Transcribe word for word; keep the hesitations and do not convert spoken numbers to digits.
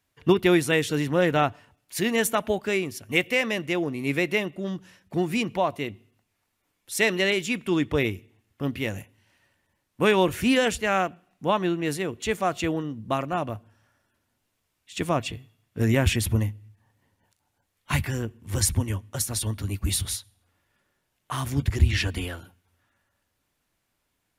Nu te uiți la ei și zici, măi, dar ține asta pocăința. Ne temem de unii, ne vedem cum, cum vin, poate, semnele Egiptului pe ei, în piele. Băi, ori fi ăștia oamenii lui Dumnezeu. Ce face un Barnaba? Și ce face? Îl ia și spune, hai că vă spun eu, ăsta s-a întâlnit cu Iisus. A avut grijă de el.